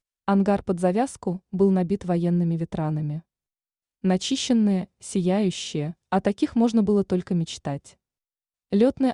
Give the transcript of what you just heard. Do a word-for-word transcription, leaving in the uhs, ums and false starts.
Ангар под завязку был набит военными ветеранами. Начищенные, сияющие, о таких можно было только мечтать. Летные